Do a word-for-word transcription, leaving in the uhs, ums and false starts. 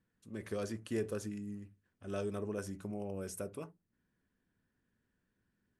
Me quedo así quieto, así al lado de un árbol, así como estatua.